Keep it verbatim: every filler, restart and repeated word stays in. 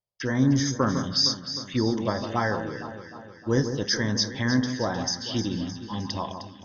Strange furnace fueled by firewood, with a transparent flask heating on top.